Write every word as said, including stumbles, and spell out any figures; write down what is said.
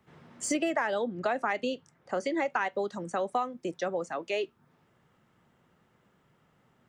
司機大佬唔該快啲，頭先喺大埔同秀坊跌咗部手機